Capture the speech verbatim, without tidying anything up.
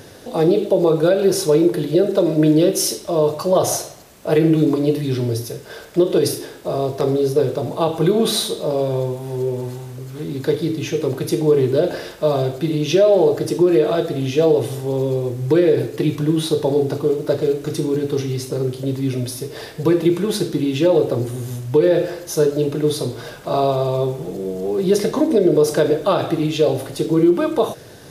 Они помогали своим клиентам менять э, класс арендуемой недвижимости. Ну, то есть, э, там, не знаю, там А плюс, э, и какие-то еще там категории, да, э, переезжал, категория А переезжала в Б три плюса, по-моему, такой, такая категория тоже есть на рынке недвижимости. Б три плюса переезжала там в Б с одним плюсом. Э, если крупными мазками А переезжал в категорию Б,